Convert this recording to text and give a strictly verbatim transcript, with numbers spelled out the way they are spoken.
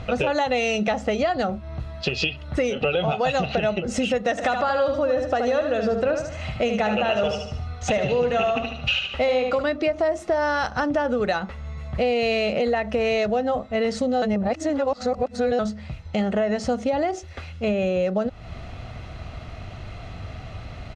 ¿Vas a hablar en castellano? Sí, sí, sí. El problema. O bueno, pero si se te escapa algo de español, nosotros encantados. Seguro. Eh, ¿Cómo empieza esta andadura? Eh, en la que, bueno, eres uno de los en redes sociales, eh, bueno,